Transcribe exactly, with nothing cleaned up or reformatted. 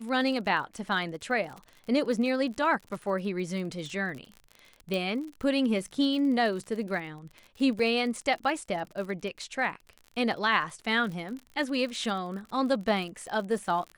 running about to find the trail, and it was nearly dark before he resumed his journey. Then, putting his keen nose to the ground, he ran step by step over Dick's track, and at last found him, as we have shown, on the banks of the Salt